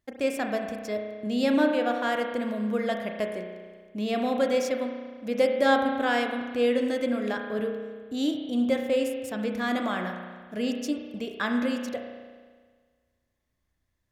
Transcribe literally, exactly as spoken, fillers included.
ത്തെ സംബന്ധിച്ച് നിയമവ്യവഹാരത്തിനു മുമ്പുള്ള ഘട്ടത്തിൽ നിയമോപദേശവും വിദഗ്ധാഭിപ്രായവും തേടുന്നതിനുള്ള ഒരു ഇ-ഇന്റർഫേസ് സംവിധാനമാണ് റീച്ചിങ് ദി അൺറീച്ച്ഡ്.